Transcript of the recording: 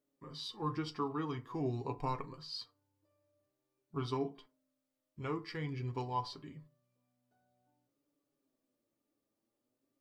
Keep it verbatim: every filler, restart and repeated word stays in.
or just a really cool opotamus. Result: no change in velocity.